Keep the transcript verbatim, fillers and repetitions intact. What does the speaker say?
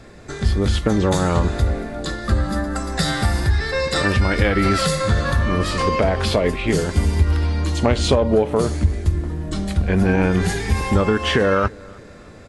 So this spins around. There's my eddies. And this is the back side here. It's my subwoofer. And then another chair.